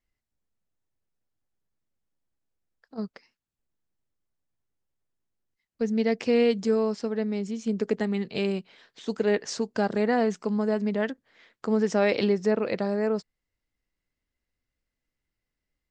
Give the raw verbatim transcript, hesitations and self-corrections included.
Ok. Pues mira que yo sobre Messi siento que también eh, su, cre- su carrera es como de admirar. Como se sabe, él es de, Ro- era de